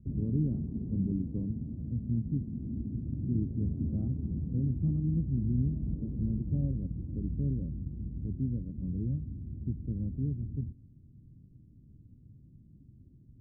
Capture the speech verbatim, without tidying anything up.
Η πορεία των πολιτών θα συνεχίσει και ουσιαστικά θα είναι σαν να μην έχουν γίνει τα σημαντικά έργα της περιφέρειας Φωτίδα Κασανδρία και της Εγνατίας αυτό